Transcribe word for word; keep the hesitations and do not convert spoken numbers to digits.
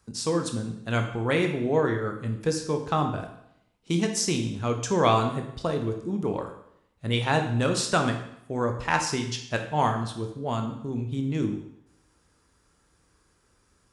swordsman and a brave warrior in physical combat, he had seen how Turan had played with Udor, and he had no stomach for a passage at arms with one whom he knew.